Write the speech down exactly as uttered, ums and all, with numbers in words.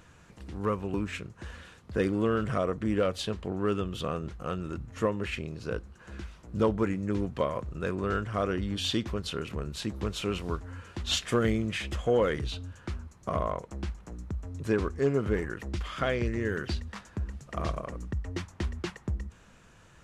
revolution. They learned how to beat out simple rhythms on, on the drum machines that nobody knew about. And they learned how to use sequencers when sequencers were strange toys. Uh, they were innovators, pioneers. Uh,